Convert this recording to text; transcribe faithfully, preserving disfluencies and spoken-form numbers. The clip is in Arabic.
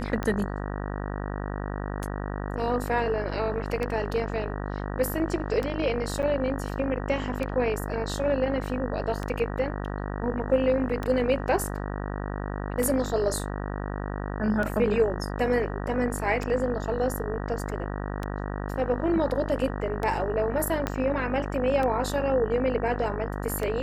الحتة دي. اه فعلا، اه محتاجة تعالجيها فعلا. بس انتي بتقولي لي ان الشغل اللي انتي فيه مرتاحة فيه كويس. انا الشغل اللي انا فيه بيبقى ضغط جدا. هما كل يوم بيدونا مية تاسك لازم نخلصه يا نهار في أبيض. اليوم. تمن ساعات لازم نخلص المية تاسك ده، فبكون مضغوطة جدا بقى. ولو مثلا في يوم عملت مية وعشرة واليوم اللي بعده عملت تسعين